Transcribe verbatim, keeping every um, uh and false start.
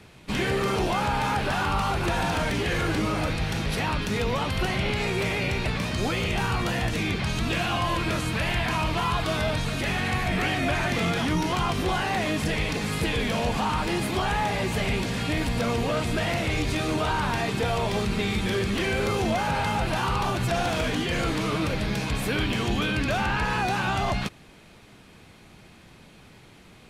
Soon you will know.